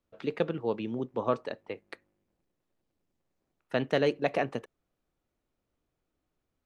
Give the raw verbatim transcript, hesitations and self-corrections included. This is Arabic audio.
ابليكابل هو بيموت بهارت اتاك. فانت لك ان